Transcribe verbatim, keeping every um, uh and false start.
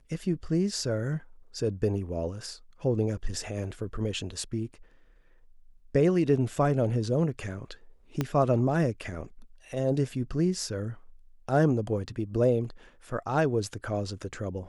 "If you please, sir," said Binny Wallace, holding up his hand for permission to speak. "Bailey didn't fight on his own account. He fought on my account, and if you please, sir, I'm the boy to be blamed, for I was the cause of the trouble."